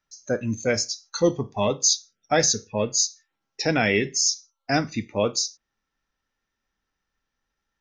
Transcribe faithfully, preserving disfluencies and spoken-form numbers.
that infest copepods, isopods, ctenids, amphipods,